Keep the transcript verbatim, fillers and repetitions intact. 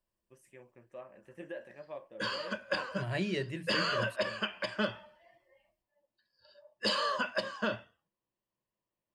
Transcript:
بص كده ممكن تقع، انت تبدا تخاف اكتر، فاهم؟ ما هي دي الفكره بصراحه.